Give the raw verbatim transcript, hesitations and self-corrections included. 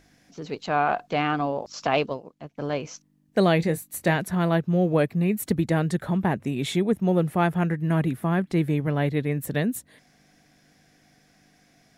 which are down or stable at the least. The latest stats highlight more work needs to be done to combat the issue, with more than five hundred ninety-five D V-related incidents.